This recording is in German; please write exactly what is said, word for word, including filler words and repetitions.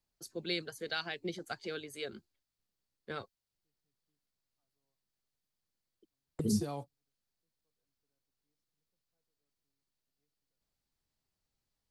das Problem, dass wir da halt nicht uns aktualisieren. Ja. Das ist ja auch